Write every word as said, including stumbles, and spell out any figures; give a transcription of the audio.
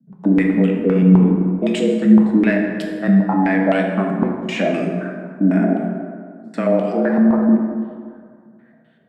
It was being interesting to let and I write on the show. Uh, so